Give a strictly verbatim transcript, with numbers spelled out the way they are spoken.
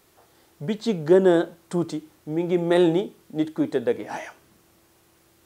bi ci gën a tuuti mi ngi mel ni nit kuy tëdd ak yaayam